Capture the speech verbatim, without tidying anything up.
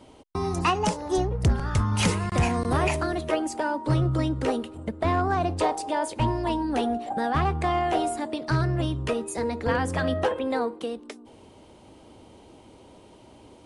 I like you. The lights on the strings go blink, blink, blink. The bell like a judge goes ring, ring, ring. Mariah Carey's hopping on repeats, and the clouds got me popping no kid.